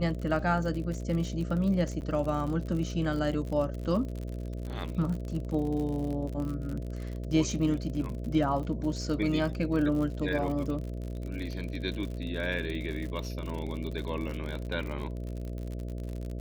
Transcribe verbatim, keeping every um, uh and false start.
Niente, la casa di questi amici di famiglia si trova molto vicina all'aeroporto, Ah, ma tipo mm, dieci minuti di, moltissimo. di autobus, quindi Quindi anche quello molto sentite proprio, comodo. li sentite tutti gli aerei che vi passano quando decollano e atterrano?